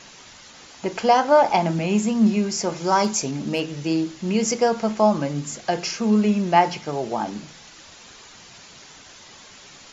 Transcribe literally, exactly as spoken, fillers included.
The clever and amazing use of lighting make the musical performance a truly magical one.